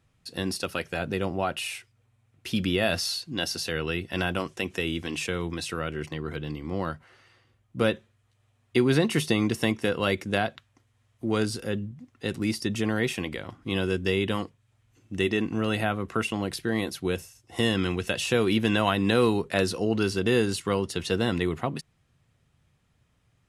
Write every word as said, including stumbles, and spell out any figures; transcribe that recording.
and stuff like that. They don't watch P B S necessarily, and I don't think they even show Mister Rogers' Neighborhood anymore. But it was interesting to think that like that was a, at least a generation ago, you know, that they don't, they didn't really have a personal experience with him and with that show, even though I know as old as it is relative to them, they would probably